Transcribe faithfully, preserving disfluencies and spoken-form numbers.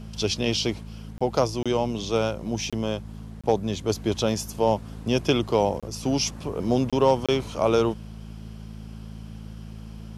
wcześniejszych pokazują, że musimy podnieść bezpieczeństwo nie tylko służb mundurowych, ale również